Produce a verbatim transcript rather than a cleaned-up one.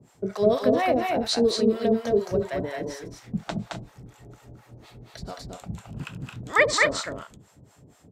A glow? Because I have absolutely no clue what that is. Stop, stop. Restaurant!